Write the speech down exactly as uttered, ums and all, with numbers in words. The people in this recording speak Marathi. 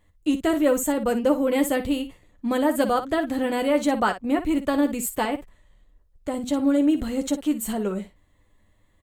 इतर व्यवसाय बंद होण्यासाठी मला जबाबदार धरणाऱ्या ज्या बातम्या फिरताना दिसतायत, त्यांच्यामुळे मी भयचकित झालोय.